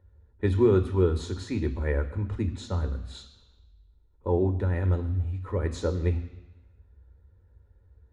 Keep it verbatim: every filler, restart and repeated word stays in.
His words were succeeded by a complete silence. "Oh, Diamelen," he cried suddenly.